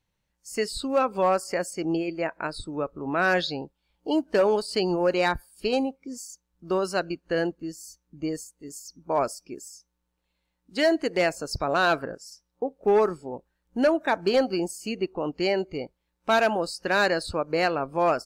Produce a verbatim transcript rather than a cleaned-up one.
Se sua voz se assemelha à sua plumagem, então o Senhor é a fênix dos habitantes destes bosques. Diante dessas palavras, o corvo, não cabendo em si de contente, para mostrar a sua bela voz,